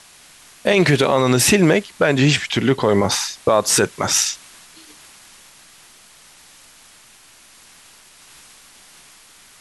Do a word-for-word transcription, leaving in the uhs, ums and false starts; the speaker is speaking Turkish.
En kötü anını silmek bence hiçbir türlü koymaz. Rahatsız etmez.